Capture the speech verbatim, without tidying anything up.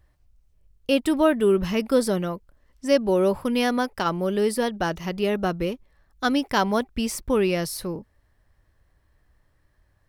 এইটো বৰ দুৰ্ভাগ্যজনক যে বৰষুণে আমাক কামলৈ যোৱাত বাধা দিয়াৰ বাবে আমি কামত পিছ পৰি আছো।